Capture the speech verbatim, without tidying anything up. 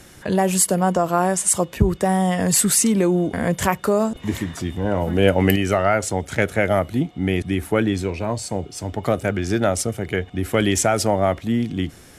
L'ajustement d'horaire, ça sera plus autant un souci là, ou un tracas. Définitivement. On met, on met les horaires sont très, très remplis, mais des fois, les urgences sont, sont pas comptabilisées dans ça. Fait que des fois, les salles sont remplies, les